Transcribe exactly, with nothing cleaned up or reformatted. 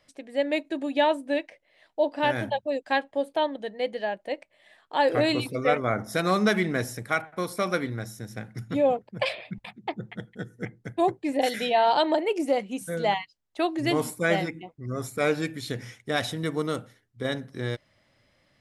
İşte bize mektubu yazdık. O kartı da He. koyduk. Kartpostal mıdır nedir artık? Ay öyle Kartpostallar güzel. vardı. Sen onu da bilmezsin. Kartpostal da bilmezsin sen. Yok. Çok güzeldi ya ama ne güzel Evet. hisler. Çok güzel hislerdi. Nostaljik, nostaljik bir şey. Ya şimdi bunu ben